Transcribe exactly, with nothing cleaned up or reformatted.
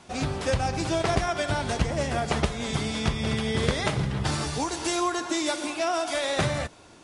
उड़ती उड़ती अखियां गए